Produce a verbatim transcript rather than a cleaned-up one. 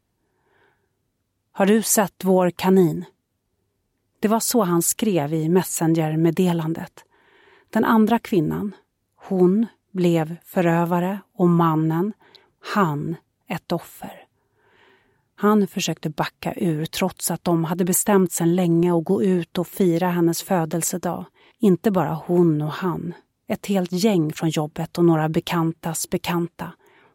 Har du sett vår kanin? Det var så han skrev i Messenger-meddelandet. Den andra kvinnan, hon blev förövare och mannen, han ett offer. Han försökte backa ur trots att de hade bestämt sedan länge att gå ut och fira hennes födelsedag. Inte bara hon och han. Ett helt gäng från jobbet och några bekantas bekanta.